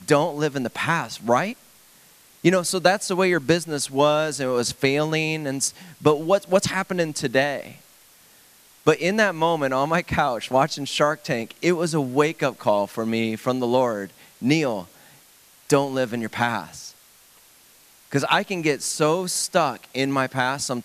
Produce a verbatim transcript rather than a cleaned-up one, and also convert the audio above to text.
don't live in the past, right? You know, so that's the way your business was, and it was failing. And but what, what's happening today? But in that moment on my couch watching Shark Tank, it was a wake-up call for me from the Lord. Neil, don't live in your past. Because I can get so stuck in my past sometimes.